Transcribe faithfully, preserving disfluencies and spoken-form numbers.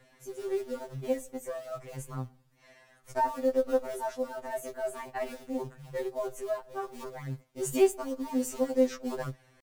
Сетевые без специального кресла. Второе ДТП произошло на трассе Казань-Оренбург, недалеко от села Нагорное. Здесь столкнулись Лада и Шкода.